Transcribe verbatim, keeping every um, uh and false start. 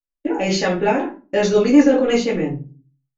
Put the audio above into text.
Eixamplar els dominis del coneixement.